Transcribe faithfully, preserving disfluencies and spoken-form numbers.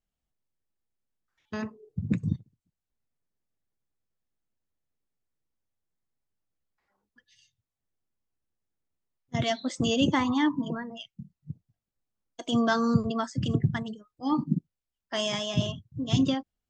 Hmm. Dari aku sendiri kayaknya gimana ya? Ketimbang dimasukin ke panti jompo, kayak ya ini aja